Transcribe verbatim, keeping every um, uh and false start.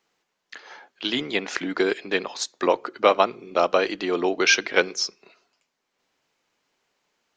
Linienflüge in den Ostblock überwanden dabei ideologische Grenzen.